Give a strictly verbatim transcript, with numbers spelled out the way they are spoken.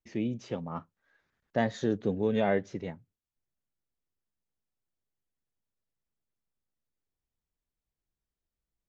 随意请嘛，但是总共就二十七天。